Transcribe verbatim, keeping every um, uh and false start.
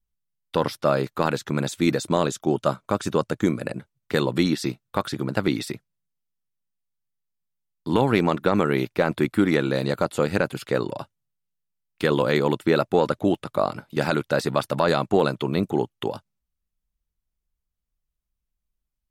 Torstai kahdeskymmenesviides maaliskuuta kaksituhattakymmenen, kello viisi kaksikymmentäviisi. Laurie Montgomery kääntyi kyljelleen ja katsoi herätyskelloa. Kello ei ollut vielä puolta kuuttakaan ja hälyttäisi vasta vajaan puolen tunnin kuluttua.